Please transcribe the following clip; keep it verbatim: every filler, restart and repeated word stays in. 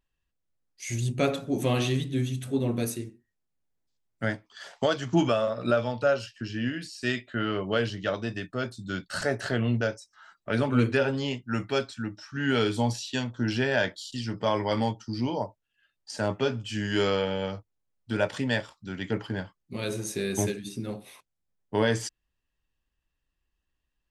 Je vis pas trop, enfin, j'évite de vivre trop dans le passé. Ouais. Moi, du coup, ben, l'avantage que j'ai eu, c'est que ouais, j'ai gardé des potes de très très longue date. Par exemple, le Ouais. dernier, le pote le plus euh, ancien que j'ai, à qui je parle vraiment toujours, c'est un pote du euh, de la primaire, de l'école primaire. Ouais, ça, c'est, c'est Donc, hallucinant. ouais,